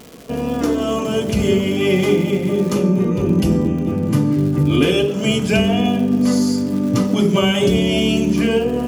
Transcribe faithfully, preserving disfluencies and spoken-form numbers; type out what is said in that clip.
Let me dance with my angel.